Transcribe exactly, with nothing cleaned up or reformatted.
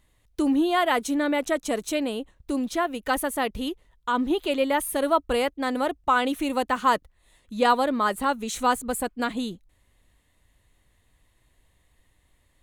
तुम्ही या राजीनाम्याच्या चर्चेने तुमच्या विकासासाठी आम्ही केलेल्या सर्व प्रयत्नांवर पाणी फिरवत आहात, यावर माझा विश्वास बसत नाही.